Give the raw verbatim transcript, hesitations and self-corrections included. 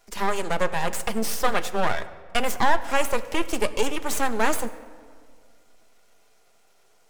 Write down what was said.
Italian leather bags, and so much more. And it's all priced at fifty to eighty percent less than